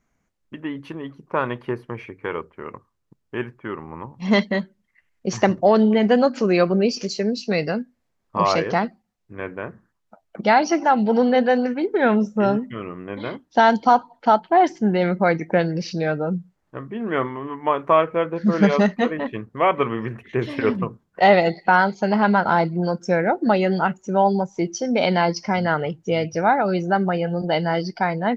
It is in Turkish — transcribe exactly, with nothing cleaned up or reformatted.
Bir de içine iki tane kesme şeker atıyorum. Eritiyorum bunu. İşte o neden atılıyor? Bunu hiç düşünmüş müydün? O Hayır. şeker. Neden? Gerçekten bunun nedenini bilmiyor musun? Bilmiyorum neden. Sen tat tat versin diye mi koyduklarını düşünüyordun? Ya bilmiyorum. ma- Tariflerde hep öyle yazdıkları için. Vardır bir bildikleri diyordum. Evet, ben seni hemen aydınlatıyorum. Mayanın aktif olması için bir enerji kaynağına ihtiyacı var. O yüzden mayanın da enerji kaynağı